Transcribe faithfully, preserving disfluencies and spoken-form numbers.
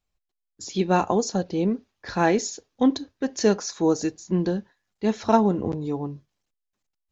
Sie war außerdem Kreis- und Bezirksvorsitzende der Frauenunion.